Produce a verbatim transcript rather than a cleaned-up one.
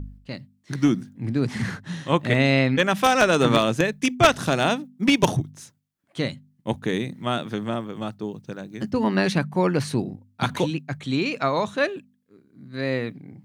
כן. גדוד. גדוד. אוקיי. ונפל על הדבר הזה, טיפת חלב מבחוץ. כן. אוקיי, ומה הטור רוצה להגיד? הטור אומר שהכל אסור. הכלי, האוכל, ו...